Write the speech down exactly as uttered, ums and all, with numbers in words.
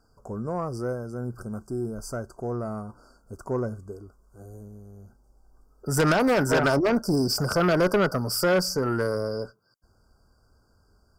הקולנוע, זה, זה מבחינתי עשה את כל, ה, את כל ההבדל. זה מעניין, זה מעניין כי שניכם העליתם את הנושא של...